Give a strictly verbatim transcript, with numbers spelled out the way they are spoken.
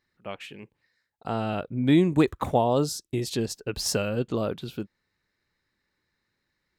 production. Uh, Moonwhip Quaz is just absurd, like just with